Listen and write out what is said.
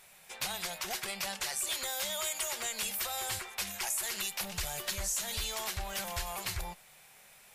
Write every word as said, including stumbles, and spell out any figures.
Bana kupenda kazi na wewe ndo unanifaa. Asani kumbate asali wa moyo wangu.